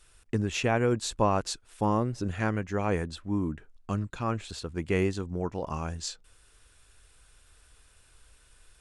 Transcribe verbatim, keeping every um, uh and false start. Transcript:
In the shadowed spots, fauns and hamadryads wooed, unconscious of the gaze of mortal eyes.